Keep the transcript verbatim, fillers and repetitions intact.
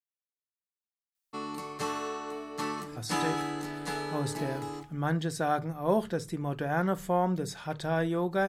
Aus der, manche sagen auch, dass die moderne Form des Hatha Yoga